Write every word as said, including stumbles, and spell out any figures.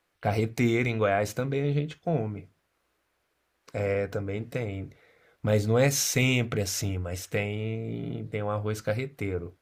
Carreteiro em Goiás também a gente come. É, também tem. Mas não é sempre assim, mas tem tem um arroz carreteiro.